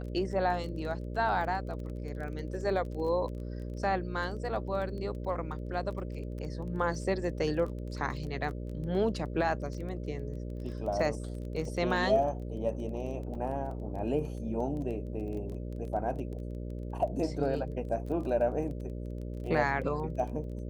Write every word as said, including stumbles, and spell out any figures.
y se la vendió hasta barata, porque realmente se la pudo, o sea, el man se la pudo haber vendido por más plata, porque esos masters de Taylor, o sea, generan mucha plata, ¿sí me entiendes? Sí, claro. O sea, es, ese man... Ella, ella tiene una, una legión de, de, de fanáticos, dentro sí. de las que estás tú, claramente. Claro. Estás,